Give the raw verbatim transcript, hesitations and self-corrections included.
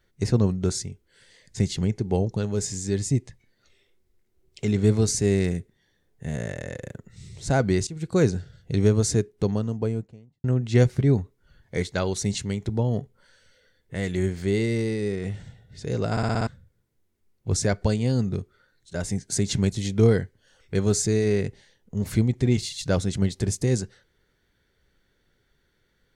Esse é o nome do docinho. Sentimento bom quando você se exercita. Ele vê você... É, sabe, esse tipo de coisa. Ele vê você tomando um banho quente no dia frio. Aí te dá o sentimento bom. É, ele vê... Sei lá... Você apanhando. Te dá o sentimento de dor. Vê você... Um filme triste. Te dá o sentimento de tristeza.